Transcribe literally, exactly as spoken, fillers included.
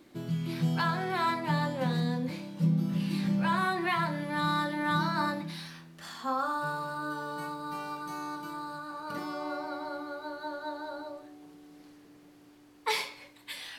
Run, run, run, run. Run, run, run, run. Paul.